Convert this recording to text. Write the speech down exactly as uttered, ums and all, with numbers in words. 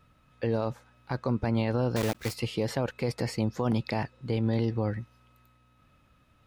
Love, acompañado de la prestigiosa Orquesta Sinfónica de Melbourne.